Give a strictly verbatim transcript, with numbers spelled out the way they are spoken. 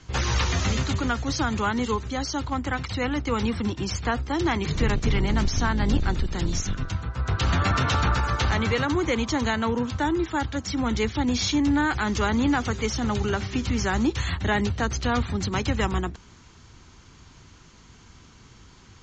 Tokona kosa androany ireo mpiasa kontraktuel teo anivon'ny Istat na ny fitoeram-pirenena misahana ny Antotanisa. Any ivelany moa dia nitrangana horohorontany ny faritra atsimo andrefa ny Chine androany nahafatesana olona fito izany raha nitatitra vonjy maika avy amana